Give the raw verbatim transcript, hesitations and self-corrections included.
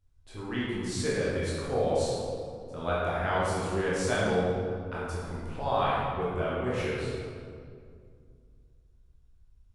to reconsider this course, to let the houses reassemble, and to comply with their wishes.